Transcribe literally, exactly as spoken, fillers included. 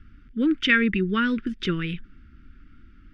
Won't Jerry be wild with joy?